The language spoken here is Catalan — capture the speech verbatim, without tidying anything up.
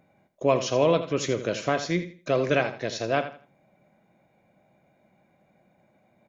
Qualsevol actuació que es faci caldrà que s'adapti